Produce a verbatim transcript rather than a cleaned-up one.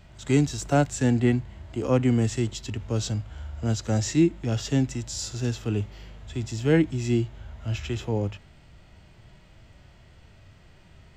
it's going to start sending the audio message to the person, and as you can see, we have sent it successfully. So it is very easy and straightforward.